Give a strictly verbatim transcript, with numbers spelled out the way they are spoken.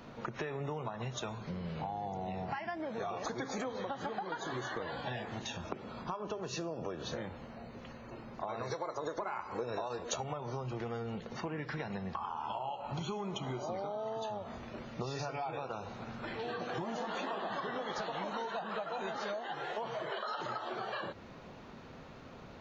그때 운동을 많이 했죠. 음. 어. 빨간 내복. 그때 구령 막 구령 찍으실 거예요. 네, 그렇죠. 한번 좀 시범 보여주세요. 네. 아, 동작 봐라, 동작 봐라. 아, 정말 무서운 조교는 소리를 크게 안 냅니다. 아, 무서운 조교였습니까? 그렇죠. 너는 참 피바다. 너는 참 피바다. 그런 거 있잖아. 유머 감각도 있죠.